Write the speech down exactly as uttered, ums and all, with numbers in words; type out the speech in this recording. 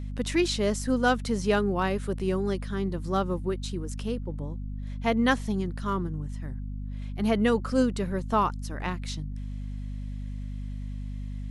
Patricius, who loved his young wife with the only kind of love of which he was capable, had nothing in common with her, and had no clue to her thoughts or actions.